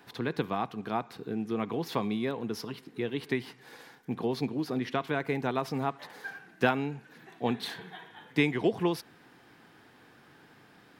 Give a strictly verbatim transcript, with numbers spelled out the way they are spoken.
auf Toilette wart und gerade in so einer Großfamilie und es richtig, ihr richtig einen großen Gruß an die Stadtwerke hinterlassen habt, dann und den geruchlos